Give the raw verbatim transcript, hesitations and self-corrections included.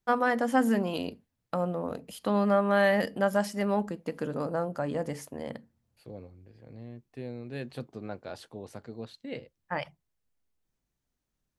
名前出さずに、あの、人の名前、名指しで文句言ってくるのはなんか嫌ですね。そうなんですよね。っていうので、ちょっとなんか試行錯誤して、はい。